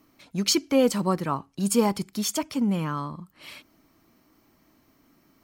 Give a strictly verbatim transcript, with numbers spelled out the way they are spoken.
육십 대에 접어들어 이제야 듣기 시작했네요.